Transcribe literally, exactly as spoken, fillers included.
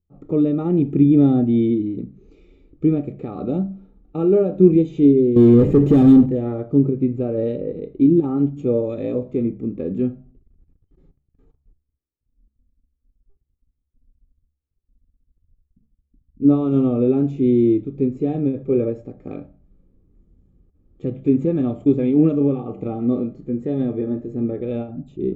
con le mani prima di, prima che cada, allora tu riesci effettivamente a concretizzare il lancio e ottieni il punteggio. No, no, no, le lanci tutte insieme e poi le vai a staccare. Cioè tutte insieme no, scusami, una dopo l'altra, no, tutte insieme ovviamente sembra che le lanci.